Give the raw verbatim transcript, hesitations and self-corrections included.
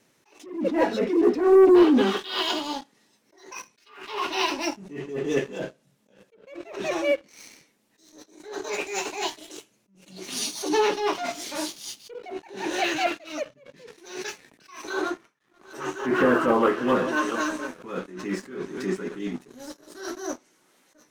Kitty cat licking the toes. The cats all like what? You know? What? They taste good. They taste like baby tips.